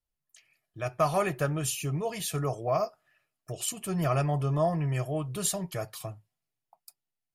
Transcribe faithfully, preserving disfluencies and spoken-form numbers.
La parole est à Monsieur Maurice Leroy, pour soutenir l'amendement numéro deux cent quatre.